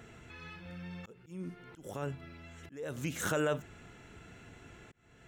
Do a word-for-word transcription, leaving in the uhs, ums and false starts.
האם תוכל להביא חלב